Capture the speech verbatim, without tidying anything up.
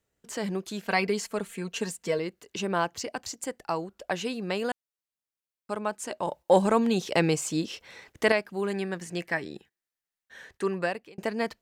chce hnutí Fridays for Future sdělit, že má třicet tři aut a že jí mailem informace o ohromných emisích, které kvůli nim vznikají. Thunberg internet